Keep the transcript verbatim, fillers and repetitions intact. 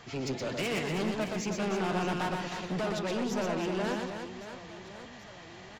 Fins i tot, eh? Anem participant a la part dels veïns de la vila